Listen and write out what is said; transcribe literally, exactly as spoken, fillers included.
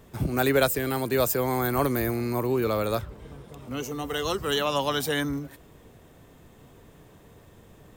Una liberación y una motivación enorme, un orgullo, la verdad. No es un hombre gol, pero lleva dos goles en...